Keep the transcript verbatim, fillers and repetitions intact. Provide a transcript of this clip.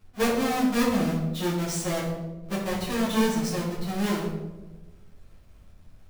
What will you bring me? Judas said, but they threw Jesus over to you.